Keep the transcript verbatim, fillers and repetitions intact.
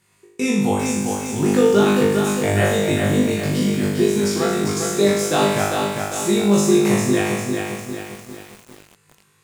invoice, legal documents, and everything you need to keep your business running with Stamps dot com. Seamlessly connect.